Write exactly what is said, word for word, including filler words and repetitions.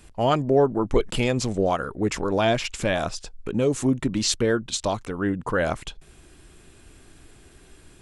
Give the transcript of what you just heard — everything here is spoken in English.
On board were put cans of water, which were lashed fast, but no food could be spared to stock the rude craft.